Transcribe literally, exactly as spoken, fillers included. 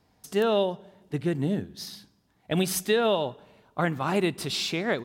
Still the good news. And we still are invited to share it.